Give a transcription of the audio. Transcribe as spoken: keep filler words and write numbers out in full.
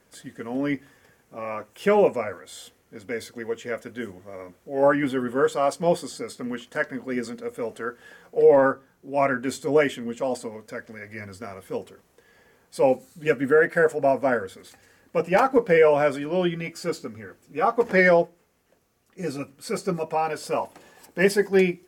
So you can only uh, kill a virus is basically what you have to do. Uh, or use a reverse osmosis system, which technically isn't a filter, or water distillation, which also technically, again, is not a filter. So you have to be very careful about viruses. But the Aquapail has a little unique system here. The Aquapail is a system upon itself. Basically,